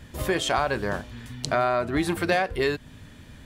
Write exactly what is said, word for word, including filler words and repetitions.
fish out of there. Uh, the reason for that is